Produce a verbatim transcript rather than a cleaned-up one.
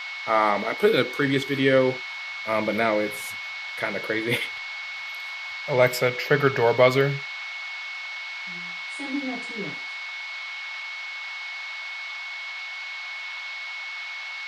Um, I put in a previous video, um, but now it's kind of crazy. Alexa, trigger door buzzer. Sending that to you.